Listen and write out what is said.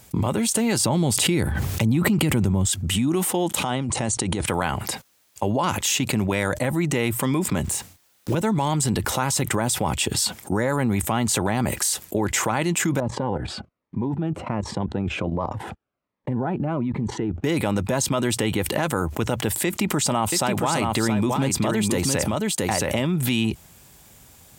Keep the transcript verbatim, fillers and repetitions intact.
Mother's Day is almost here, and you can get her the most beautiful time-tested gift around. A watch she can wear every day for movement. Whether mom's into classic dress watches, rare and refined ceramics, or tried-and-true bestsellers, Movement has something she'll love. And right now, you can save big on the best Mother's Day gift ever with up to fifty percent off site-wide during Movement's Mother's Day sale at M V.